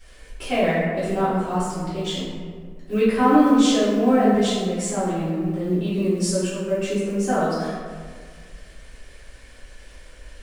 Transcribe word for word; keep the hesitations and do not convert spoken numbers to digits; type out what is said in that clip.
Care, if not with ostentation. And we commonly show more ambition in excelling than even in the social virtues themselves.